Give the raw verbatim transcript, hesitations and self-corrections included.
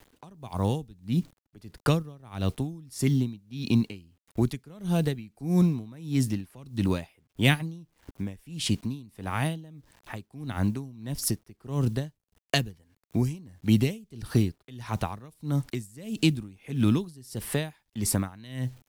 الاربع روابط دي بتتكرر على طول سلم الدي ان اي، وتكرارها ده بيكون مميز للفرد الواحد، يعني مفيش اتنين في العالم هيكون عندهم نفس التكرار ده ابدا. وهنا بداية الخيط اللي هتعرفنا ازاي قدروا يحلوا لغز السفاح اللي سمعناه